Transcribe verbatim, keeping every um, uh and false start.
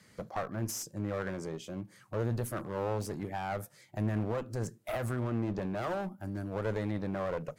departments in the organization? What are the different roles that you have? And then what does everyone need to know? And then what do they need to know at a